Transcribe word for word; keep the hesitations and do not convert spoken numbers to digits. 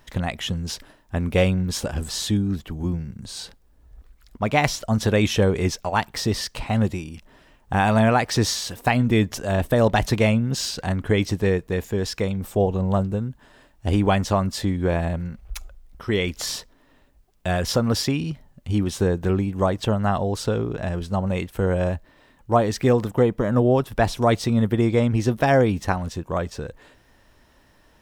connections, and games that have soothed wounds. My guest on today's show is Alexis Kennedy. Uh, Alexis founded uh, Fail Better Games and created the, their first game, Fallen London. Uh, he went on to um, create uh, Sunless Sea. He was the, the lead writer on that also. Uh, was nominated for a Writers Guild of Great Britain Award for Best Writing in a Video Game. He's a very talented writer.